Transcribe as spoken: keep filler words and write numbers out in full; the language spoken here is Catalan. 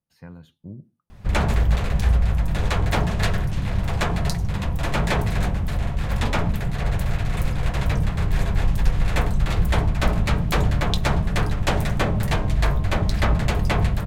cel·les U.